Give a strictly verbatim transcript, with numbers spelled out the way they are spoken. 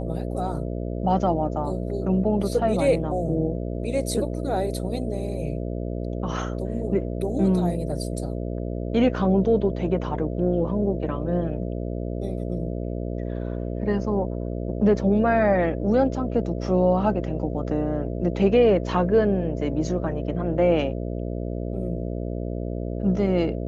걸로 할 거야. 맞아, 맞아. 어, 뭐, 연봉도 벌써 차이 많이 미래, 어, 나고. 미래 그, 직업군을 아예 정했네. 아, 너무, 근데, 너무 음, 다행이다, 진짜. 일 강도도 되게 다르고, 한국이랑은. 응, 응. 그래서, 근데 정말 우연찮게도 구하게 된 거거든. 근데 되게 작은 이제 미술관이긴 한데, 응. 근데